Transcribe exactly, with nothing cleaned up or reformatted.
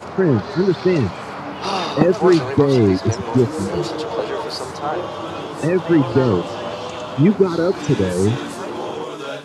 Prince, understand. Every day is different. Such a pleasure for some time. Every day. You got up today